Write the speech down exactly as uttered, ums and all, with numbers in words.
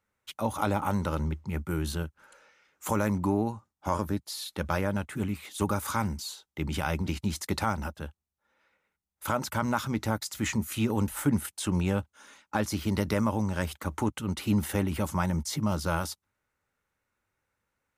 auch alle anderen mit mir böse. Fräulein Go, Horwitz, der Bayer natürlich, sogar Franz, dem ich eigentlich nichts getan hatte. Franz kam nachmittags zwischen vier und fünf zu mir, als ich in der Dämmerung recht kaputt und hinfällig auf meinem Zimmer saß.